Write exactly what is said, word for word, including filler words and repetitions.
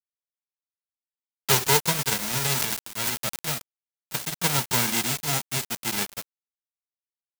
Tocó con tremenda imprevisualización, así como con lirismo y sutileza.